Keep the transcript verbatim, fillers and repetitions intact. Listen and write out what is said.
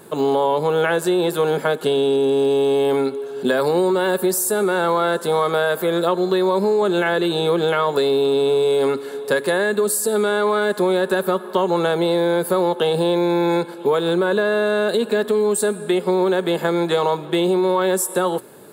الله العزيز الحكيم له ما في السماوات وما في الأرض وهو العلي العظيم تكاد السماوات يتفطرن من فوقهن والملائكة يسبحون بحمد ربهم ويستغفرون